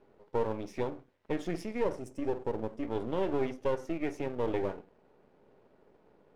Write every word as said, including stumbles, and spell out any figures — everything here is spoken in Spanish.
Por omisión, el suicidio asistido por motivos no egoístas sigue siendo legal.